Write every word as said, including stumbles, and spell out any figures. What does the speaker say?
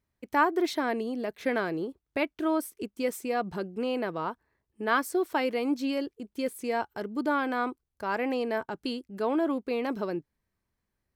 एतादृशानि लक्षणानि पेट्रोस् इत्यस्य भग्नेन वा नासोफ़ैरिन्जियल् इत्यस्य अर्बुदाणां कारणेन अपि गौणरूपेण भवन्ति।